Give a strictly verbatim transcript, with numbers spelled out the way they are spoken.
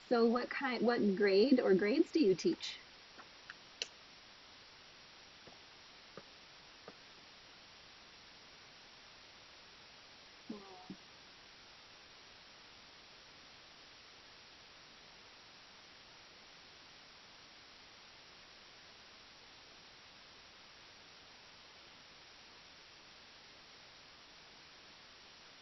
So what kind, what grade or grades do you teach?